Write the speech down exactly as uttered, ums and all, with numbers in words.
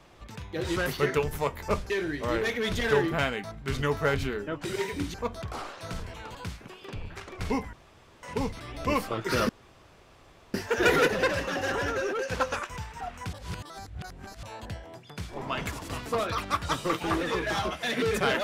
Yeah, you but don't fuck up. Jittery. Right. You're making me jittery. Don't panic. There's no pressure. Nope. You're making me jittery. Fucked up. Oh my god. Fuck.